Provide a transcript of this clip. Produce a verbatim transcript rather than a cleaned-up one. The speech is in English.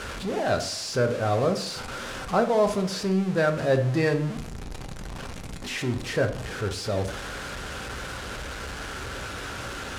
"Yes," said Alice. "I've often seen them at din—" She checked herself.